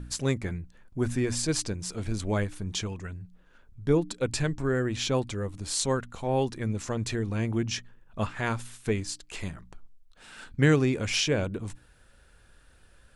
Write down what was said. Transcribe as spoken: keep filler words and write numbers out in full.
Lincoln, with the assistance of his wife and children, built a temporary shelter of the sort called in the frontier language a half-faced camp, merely a shed of